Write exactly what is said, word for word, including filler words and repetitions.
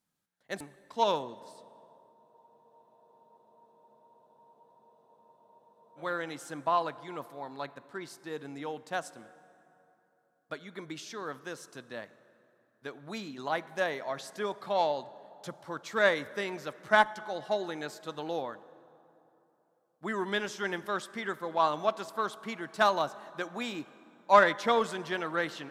and clothes. Wear any symbolic uniform like the priests did in the Old Testament. But you can be sure of this today, that we, like they, are still called to portray things of practical holiness to the Lord. We were ministering in First Peter for a while, and what does First Peter tell us? That we are a chosen generation,